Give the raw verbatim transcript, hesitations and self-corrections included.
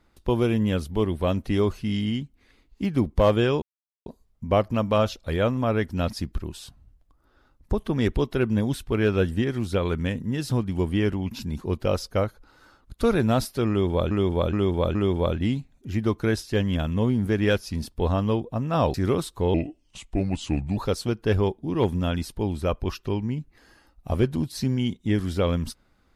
z poverenia zboru v Antiochii idú Pavel, Barnabáš a Jan Marek na Cyprus. Potom je potrebné usporiadať v Jeruzaleme nezhody vo vieručných otázkach, ktoré nastoľovali židokresťania novým veriacím z pohanov a naopak si rozkol s pomocou Ducha Svätého urovnali spolu s apoštolmi a vedúcimi Jeruzalemských.